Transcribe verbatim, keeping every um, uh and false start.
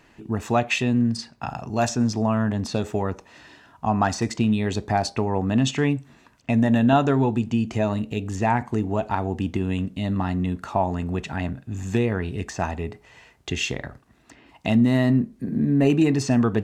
reflections, uh, lessons learned, and so forth on my sixteen years of pastoral ministry. And then another will be detailing exactly what I will be doing in my new calling, which I am very excited to share. And then maybe in December, but